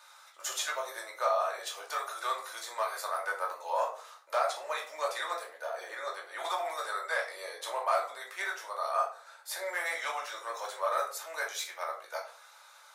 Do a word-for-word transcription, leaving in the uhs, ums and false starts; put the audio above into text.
조치를 받게 되니까 예, 절대로 그런 거짓말 해서는 안 된다는 거. 나 정말 이쁜 것 같아. 이런 건 됩니다. 예, 이런 건 됩니다. 요거도 먹는 건 되는데 예, 정말 많은 분들에게 피해를 주거나 생명에 위협을 주는 그런 거짓말은 삼가해 주시기 바랍니다.